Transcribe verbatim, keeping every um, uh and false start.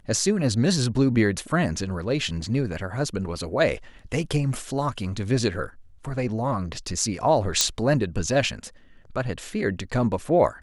As soon as Missus Bluebeard's friends and relations knew that her husband was away, they came flocking to visit her, for they longed to see all her splendid possessions, but had feared to come before,